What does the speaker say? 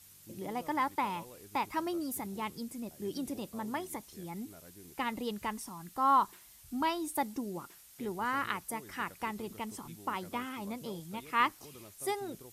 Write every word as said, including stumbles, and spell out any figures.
หรืออะไรก็แล้วแต่แต่ถ้าไม่มีสัญญาณอินเทอร์เน็ตหรืออินเทอร์เน็ตมันไม่เสถียรการเรียนการสอนก็ไม่สะดวกหรือว่าอาจจะขาดการเรียนการสอนไปได้นั่นเองนะคะซึ่ง